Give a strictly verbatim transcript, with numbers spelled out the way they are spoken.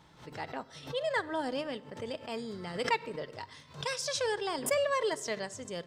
കേട്ടോ. ഇനി നമ്മൾ ഒരേ വലുപ്പത്തിൽ എല്ലാം കട്ട് ചെയ്തെടുക്കുക. കാസ്റ്റർ ഷുഗറിൽ സിൽവർ ലസ്റ്റർ ഡസ്റ്റ് ചേർത്ത്